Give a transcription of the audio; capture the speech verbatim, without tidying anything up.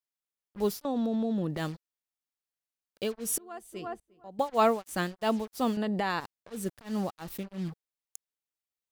bosom mumu dam. Ewusi wase obo war wasanda bosom ne da a ozikan wo afe no mu.